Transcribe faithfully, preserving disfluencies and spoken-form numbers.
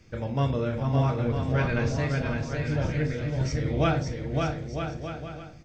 My mama, like, my mama, with a friend, and I say, and I say, what, what, what, what, what, what.